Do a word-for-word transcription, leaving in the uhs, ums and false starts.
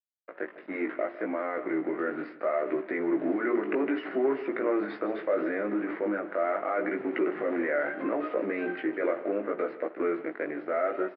que a Semagro e o governo do estado têm orgulho por todo o esforço que nós estamos fazendo de fomentar a agricultura familiar, não somente pela compra das patrulhas mecanizadas,